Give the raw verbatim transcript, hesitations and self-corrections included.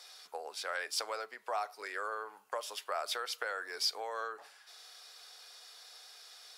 vegetables, right? So whether it be broccoli or Brussels sprouts or asparagus or